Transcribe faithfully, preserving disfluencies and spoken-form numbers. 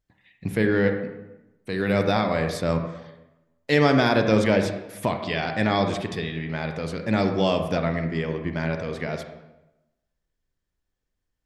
and figure it, figure it out that way. So am I mad at those guys? Fuck yeah. And I'll just continue to be mad at those guys. And I love that I'm going to be able to be mad at those guys.